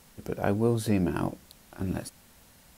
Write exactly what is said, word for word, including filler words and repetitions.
But I will zoom out and let's